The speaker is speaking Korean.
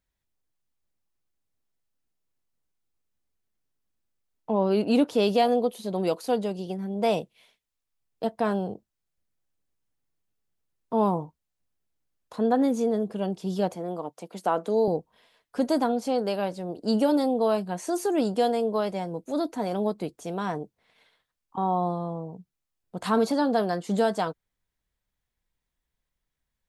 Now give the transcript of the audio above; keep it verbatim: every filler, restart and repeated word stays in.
어, 이- 이렇게 얘기하는 것조차 너무 역설적이긴 한데, 약간, 어, 단단해지는 그런 계기가 되는 것 같아. 그래서 나도 그때 당시에 내가 좀 이겨낸 거에, 그러니까 스스로 이겨낸 거에 대한 뭐 뿌듯한 이런 것도 있지만, 어, 뭐 다음에 찾아온다면 난 주저하지 않고,